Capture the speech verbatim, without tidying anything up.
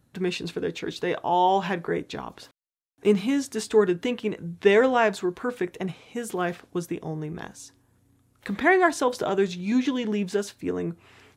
missions for their church. They all had great jobs. In his distorted thinking, their lives were perfect and his life was the only mess. Comparing ourselves to others usually leaves us feeling